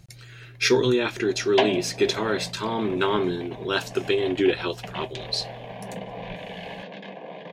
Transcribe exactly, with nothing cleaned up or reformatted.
Shortly after its release, guitarist Tom Naumann left the band due to health problems.